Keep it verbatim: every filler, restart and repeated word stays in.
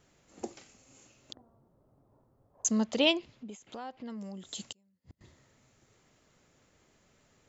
смотреть бесплатно мультики